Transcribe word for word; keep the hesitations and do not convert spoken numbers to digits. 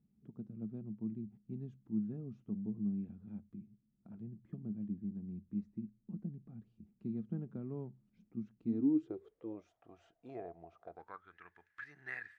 Το καταλαβαίνω πολύ. Είναι σπουδαίο στον πόνο η αγάπη, αλλά είναι πιο μεγάλη δύναμη η πίστη όταν υπάρχει. Και γι' αυτό είναι καλό στους καιρούς αυτούς, τους ήρεμους κατά κάποιον τρόπο, πριν έρθει